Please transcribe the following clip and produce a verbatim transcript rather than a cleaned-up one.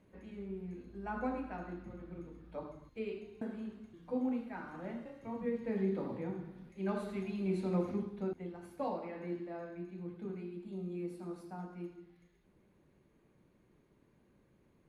la qualità del proprio prodotto e di comunicare proprio il territorio. I nostri vini sono frutto della storia della viticoltura, dei vitigni che sono stati